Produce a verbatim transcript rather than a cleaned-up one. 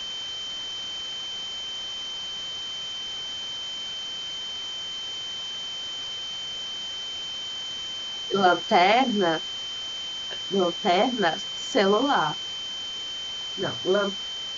Lanterna, lanterna, celular. Não,